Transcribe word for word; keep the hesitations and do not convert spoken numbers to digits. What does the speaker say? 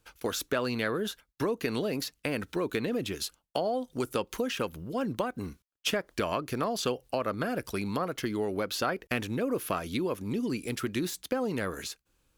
for spelling errors, broken links, and broken images, all with the push of one button. CheckDog can also automatically monitor your website and notify you of newly introduced spelling errors.